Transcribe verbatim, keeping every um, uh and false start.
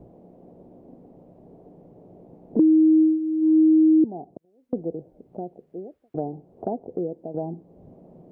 Розыгрыш как этого, как этого.